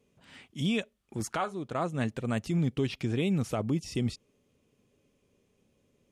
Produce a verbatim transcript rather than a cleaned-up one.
и высказывают разные альтернативные точки зрения на события семьдесят